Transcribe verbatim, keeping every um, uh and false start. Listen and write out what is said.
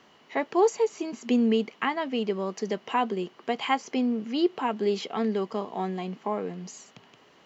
Her post has since been made unavailable to the public but has been republished on local online forums.